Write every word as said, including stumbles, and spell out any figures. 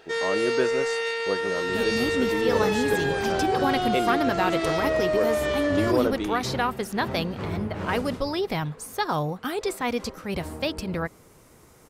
on your business, working on new it business. It made me feel uneasy. I didn't want to confront him about it directly because I knew he would brush it off as nothing, and I would believe him. So I decided to create a fake Tinder account.